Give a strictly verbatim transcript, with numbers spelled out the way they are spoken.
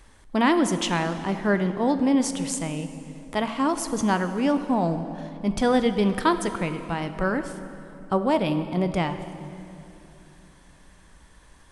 When I was a child, I heard an old minister say that a house was not a real home until it had been consecrated by a birth, a wedding, and a death.